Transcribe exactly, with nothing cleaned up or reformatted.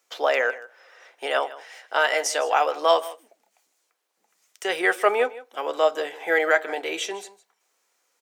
player, you know. Uh, and so I would love to hear from you. I would love to hear any recommendations.